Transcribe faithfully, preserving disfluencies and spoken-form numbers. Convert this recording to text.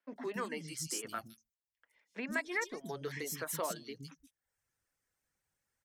in cui non esisteva. Vi immaginate un mondo senza soldi?